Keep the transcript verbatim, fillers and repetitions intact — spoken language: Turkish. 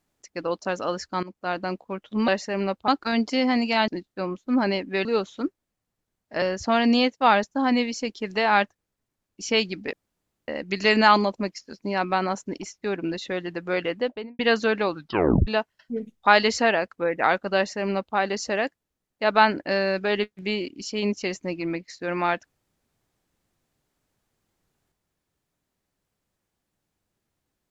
ya da o tarz alışkanlıklardan kurtulma arkadaşlarımla yapmak. Önce hani gerçekten istiyor musun? Hani bölüyorsun. Ee, sonra niyet varsa hani bir şekilde artık şey gibi e, birilerine anlatmak istiyorsun. Ya ben aslında istiyorum da şöyle de böyle de. Benim biraz öyle oldu. Böyle paylaşarak böyle arkadaşlarımla paylaşarak ya ben e, böyle bir şeyin içerisine girmek istiyorum artık.